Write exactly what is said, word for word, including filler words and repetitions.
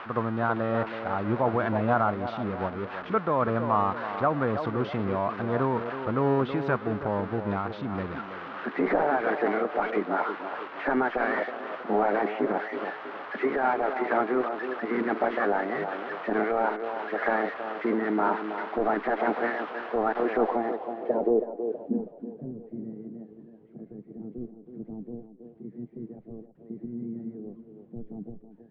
တော်တော်များများလဲဒါရွေးကောက်ပွဲအနိုင်ရတာတွေရှိရပေါ့လေလွတ်တော်ထဲမှာရောက်မယ်ဆိုလို့ရှိရင်ရောအငယ်တို့ဘယ်လိုရှေ့ဆက်ပုံဖော်ဖို့များရှိမလဲဗျအဓိကကတော့ကျွန်တော်တို့ပါတီမှာဆမ်းမထားတဲ့ဘဝကရှိပါသေးတယ်အဓိကကတော့ဒီဆောင်စုအရင်ကပတ်သက်လာရင်ကျွန်တော်တို့ကရခိုင်ပြည်နယ်မှာကိုယ်ပိုင်ချက်ဆောင်ခွင့်ကိုယ်ပိုင်ထုတ်ရှုပ်ခွင့်ကြားဖို့